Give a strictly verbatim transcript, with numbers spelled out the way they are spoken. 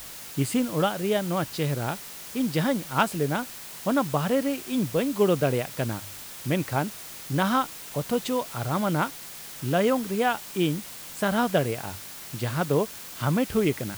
ᱤᱥᱤᱱ ᱚᱲᱟᱜ ᱨᱮᱭᱟᱜ ᱱᱚᱶᱟ ᱪᱮᱦᱨᱟ, ᱤᱧ ᱡᱟᱦᱟᱸᱧ ᱟᱸᱥ ᱞᱮᱱᱟ ᱚᱱᱟ ᱵᱟᱦᱨᱮ ᱨᱮ ᱤᱧ ᱵᱟᱹᱧ ᱜᱚᱲᱚ ᱫᱟᱲᱮᱭᱟᱜ ᱠᱟᱱᱟ, ᱢᱮᱱᱠᱷᱟᱱ ᱱᱟᱦᱟᱜ ᱚᱛᱷᱚᱪᱚ ᱟᱨᱟᱢᱟᱱᱟᱜ ᱞᱟᱭᱚᱝ ᱨᱮᱭᱟᱜ ᱤᱧ ᱥᱟᱨᱦᱟᱣ ᱫᱟᱲᱮᱭᱟᱜᱼᱟ ᱡᱟᱦᱟᱸ ᱫᱚ ᱦᱟᱢᱮᱴ ᱦᱩᱭ ᱟᱠᱟᱱᱟ ᱾